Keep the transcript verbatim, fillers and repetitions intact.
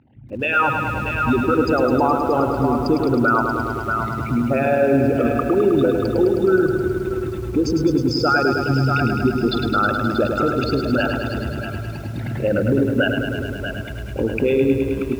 And now, the apprentice has locked on to him, taking him out. He has a queen that's over. This is going to decide if he can get this or not. He's got ten percent left. And a minute left. Okay.